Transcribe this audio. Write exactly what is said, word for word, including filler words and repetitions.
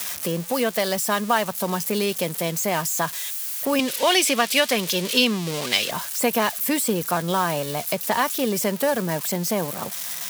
pujotellessaan vaivattomasti liikenteen seassa, kuin olisivat jotenkin immuuneja sekä fysiikan laille että äkillisen törmäyksen seurauksena.